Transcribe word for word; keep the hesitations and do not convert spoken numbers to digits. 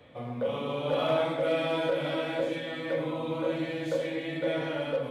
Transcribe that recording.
Membawa